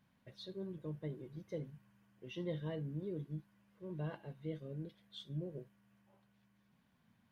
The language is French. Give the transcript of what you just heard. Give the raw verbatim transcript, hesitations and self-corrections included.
La seconde campagne d'Italie, le général Mioli combat à Vérone sous Moreau.